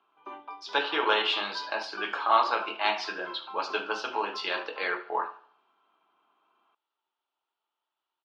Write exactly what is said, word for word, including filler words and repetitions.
Speculations as to the cause of the accident was the visibility at the airport.